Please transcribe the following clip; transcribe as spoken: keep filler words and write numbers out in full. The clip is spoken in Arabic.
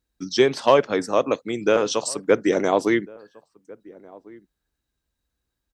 جيمس هايب هيظهر لك مين ده شخص بجد يعني عظيم.